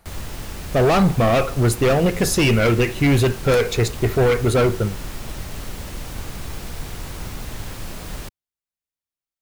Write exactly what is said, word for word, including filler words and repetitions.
The Landmark was the only casino that Hughes had purchased before it was opened.